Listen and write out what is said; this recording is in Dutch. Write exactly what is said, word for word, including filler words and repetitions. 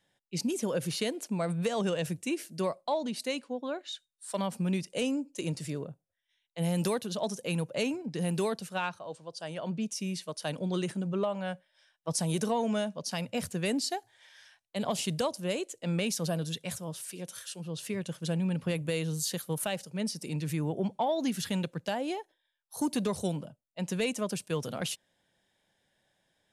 is niet heel efficiënt, maar wel heel effectief, door al die stakeholders vanaf minuut één te interviewen. En hen door te, dus altijd één op één, hen door te vragen over wat zijn je ambities, wat zijn onderliggende belangen, wat zijn je dromen, wat zijn echte wensen. En als je dat weet, en meestal zijn het dus echt wel eens veertig, soms wel eens veertig, we zijn nu met een project bezig, dat zegt wel vijftig mensen te interviewen, om al die verschillende partijen goed te doorgronden en te weten wat er speelt. En als je